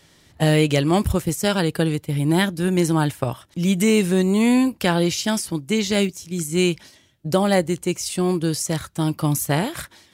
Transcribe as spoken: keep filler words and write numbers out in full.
Euh, également professeur à l'école vétérinaire de Maisons-Alfort. L'idée est venue car les chiens sont déjà utilisés dans la détection de certains cancers.